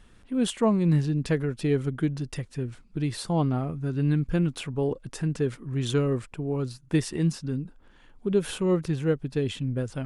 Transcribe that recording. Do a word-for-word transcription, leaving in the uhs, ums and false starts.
He was strong in his integrity of a good detective, but he saw now that an impenetrable, attentive reserve towards this incident would have served his reputation better.